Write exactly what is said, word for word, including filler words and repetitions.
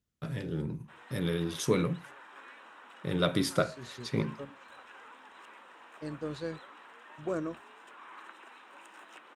en, en el suelo, en la pista. Sí, sí. Sí. Enton- Entonces, bueno,